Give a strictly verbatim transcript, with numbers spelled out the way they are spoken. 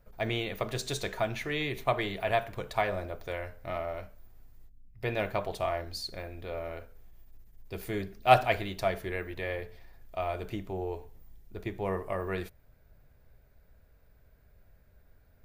I mean, if I'm just just a country, it's probably I'd have to put Thailand up there. Uh, been there a couple times, and uh, the food I, I could eat Thai food every day. Uh, the people, the people are, are really